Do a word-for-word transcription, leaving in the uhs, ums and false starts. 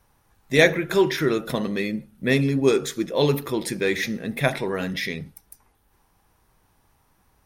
The agricultural economy mainly works with olive cultivation and cattle ranching.